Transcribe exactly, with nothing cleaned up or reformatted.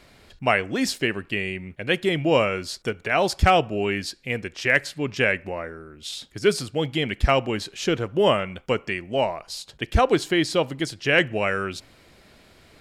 My least favorite game, and that game was the Dallas Cowboys and the Jacksonville Jaguars. Because this is one game the Cowboys should have won, but they lost. The Cowboys face off against the Jaguars.